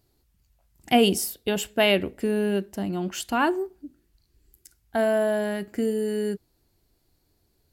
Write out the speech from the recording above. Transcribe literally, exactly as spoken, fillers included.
é isso. Eu espero que tenham gostado, uh, que